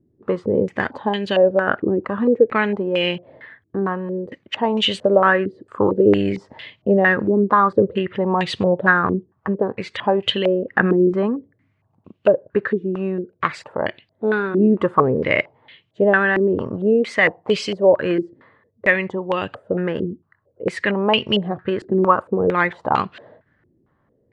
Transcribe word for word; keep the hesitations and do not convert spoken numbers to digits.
business that turns over like a hundred grand a year and changes the lives for these, you know, one thousand people in my small town. And that is totally amazing. But because you asked for it, mm. you defined it. Do you know what I mean? You said, this is what is going to work for me. It's going to make me happy. It's going to work for my lifestyle.